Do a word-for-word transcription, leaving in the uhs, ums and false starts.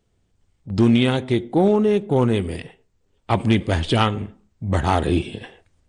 दुनिया के कोने कोने में अपनी पहचान बढ़ा रही है।